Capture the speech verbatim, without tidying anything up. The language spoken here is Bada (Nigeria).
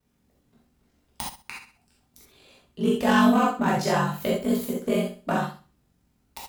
Lika wakbaja fete-fete kpa.